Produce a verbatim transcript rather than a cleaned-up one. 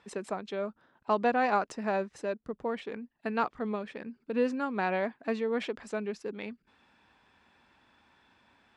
said Sancho. I'll bet I ought to have said proportion, and not promotion, but it is no matter, as your worship has understood me.